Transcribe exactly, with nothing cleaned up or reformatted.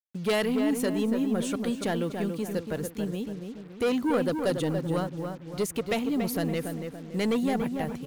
گیارہویں صدی میں مشرقی چالوکیوں کی سرپرستی میں تیلگو ادب کا جنم ہوا، جس کے پہلے مصنف ننیا بھٹہ تھے۔